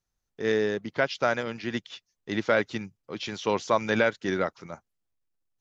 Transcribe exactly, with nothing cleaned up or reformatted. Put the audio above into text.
e, birkaç tane öncelik Elif Erkin için sorsam neler gelir aklına?